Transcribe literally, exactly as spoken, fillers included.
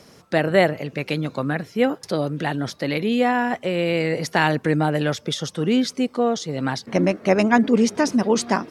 perder el pequeño comercio, todo en plan hostelería, eh, está el problema de los pisos turísticos y demás. Que, me, que vengan turistas me gusta,